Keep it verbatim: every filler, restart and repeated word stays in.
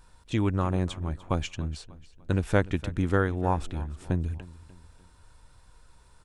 She would not answer my questions, and affected to be very lofty and offended.